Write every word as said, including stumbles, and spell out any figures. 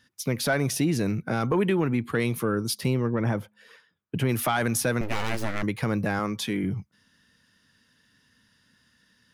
it's an exciting season. Uh, but we do want to be praying for this team. We're going to have between five and seven guys that are going to be coming down to